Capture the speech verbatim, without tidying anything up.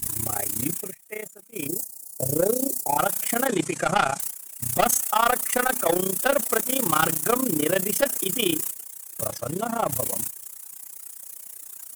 मयि पृष्ठे सति रेल् आरक्षणलिपिकः बस् आरक्षण कौंटर् प्रति मार्गं निरदिशत् इति प्रसन्नः अभवम्।